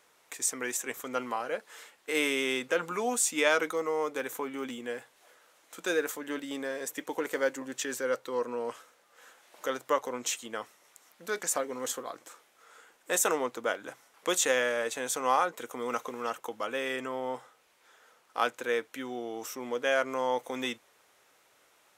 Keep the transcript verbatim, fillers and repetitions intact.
che sembra di stare in fondo al mare, e dal blu si ergono delle foglioline, tutte delle foglioline tipo quelle che aveva Giulio Cesare attorno, quella tipo la coroncina, due che salgono verso l'alto e sono molto belle. Poi ce ne sono altre, come una con un arcobaleno, altre più sul moderno con dei